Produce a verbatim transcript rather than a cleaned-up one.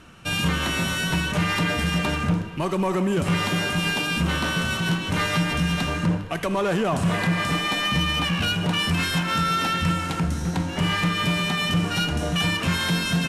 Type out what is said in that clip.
Maga maga mia. Akamalahia.